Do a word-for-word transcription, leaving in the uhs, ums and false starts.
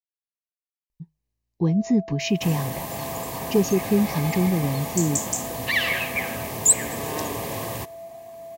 文字不是这样的，这些天堂中的文字